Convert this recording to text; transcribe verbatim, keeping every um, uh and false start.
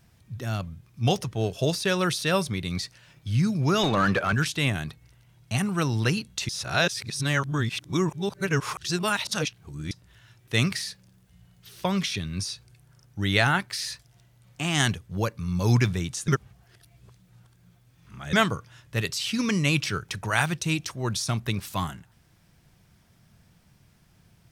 uh, multiple wholesaler sales meetings, you will learn to understand and relate to thinks, functions, reacts, and what motivates them. Remember that it's human nature to gravitate towards something fun.